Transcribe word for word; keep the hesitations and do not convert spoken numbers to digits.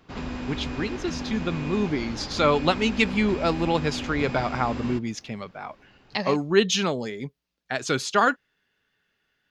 Which brings us to the movies. So let me give you a little history about how the movies came about. Okay. Originally, so Star